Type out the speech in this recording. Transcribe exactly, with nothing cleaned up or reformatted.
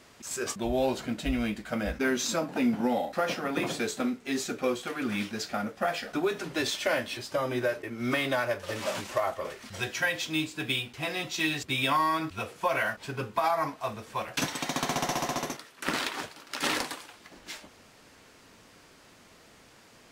system. The wall is continuing to come in. There's something wrong. Pressure relief system is supposed to relieve this kind of pressure. The width of this trench is telling me that it may not have been done properly. The trench needs to be ten inches beyond the footer to the bottom of the footer.